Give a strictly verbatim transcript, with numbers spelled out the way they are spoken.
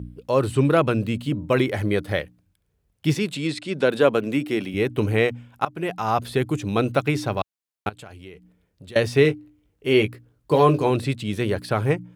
और ज़ुमराबंदी की बड़ी अहमियत है। किसी चीज़ की दर्जाबंदी के लिए तुम्हें अपने आप से कुछ मंतकी सवाल करना चाहिए, जैसे एक कौन कौन सी चीज़ें यकसा हैं